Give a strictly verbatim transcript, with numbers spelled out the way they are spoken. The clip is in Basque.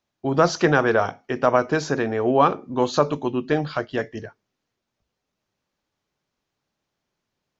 Udazkena bera eta batez ere negua gozatuko duten jakiak dira.